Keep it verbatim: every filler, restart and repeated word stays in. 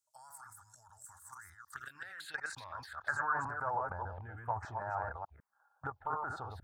offering the portal for free for the next six months as we're in development of new functionality. The purpose of